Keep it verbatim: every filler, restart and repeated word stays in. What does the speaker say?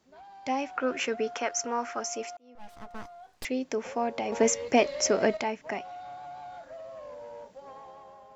Dive groups should be kept small for safety, with about three to four divers paired to a dive guide.